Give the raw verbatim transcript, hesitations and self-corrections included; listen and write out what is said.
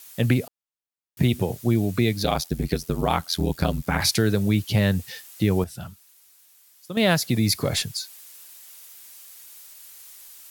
and be people, we will be exhausted because the rocks will come faster than we can deal with them. So let me ask you these questions.